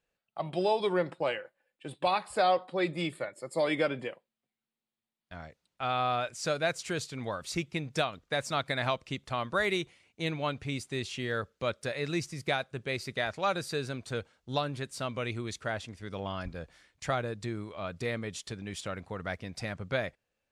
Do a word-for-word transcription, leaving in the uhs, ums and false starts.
I'm below the rim player. Just box out, play defense. That's all you got to do. All right. Uh, so that's Tristan Wirfs. He can dunk. That's not going to help keep Tom Brady in one piece this year, but uh, at least he's got the basic athleticism to lunge at somebody who is crashing through the line to try to do uh, damage to the new starting quarterback in Tampa Bay.